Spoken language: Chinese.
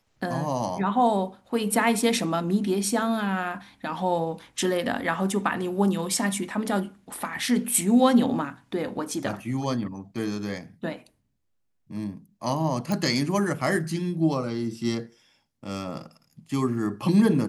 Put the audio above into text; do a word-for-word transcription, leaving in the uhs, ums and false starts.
然哦，后会加一些什么迷迭香啊，然后之类的，然后就把那蜗牛下去，他们叫法式焗蜗牛嘛，对，我记啊，得，焗蜗牛，对对对，对，嗯，哦，它等于说是还是经过了一些，呃，就是烹饪的